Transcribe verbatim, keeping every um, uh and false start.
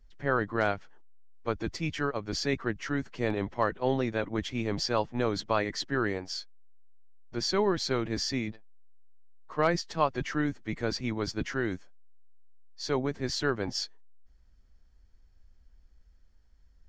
paragraph, but the teacher of the sacred truth can impart only that which he himself knows by experience. The sower sowed his seed. Christ taught the truth because he was the truth. So with his servants,